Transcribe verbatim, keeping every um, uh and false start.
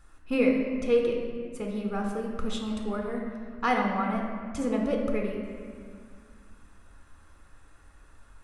"Here, take it," said he roughly, pushing it toward her. "I don't want it. 'Tisn't a bit pretty."